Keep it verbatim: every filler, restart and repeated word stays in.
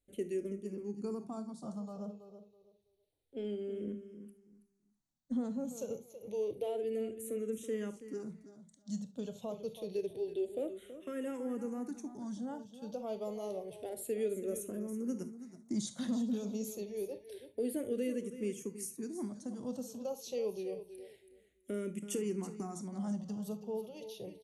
ediyorum yine bu Galapagos adaları. Hmm. Bu Darwin'in sanırım şey yaptığı, gidip böyle farklı türleri bulduğu falan. Hala o adalarda çok orijinal türde hayvanlar varmış. Ben seviyorum biraz hayvanları da. Değişik hayvan görmeyi seviyorum. O yüzden oraya da gitmeyi çok istiyorum ama tabii odası biraz şey oluyor. Bütçe ayırmak lazım ona. Hani bir de uzak olduğu için.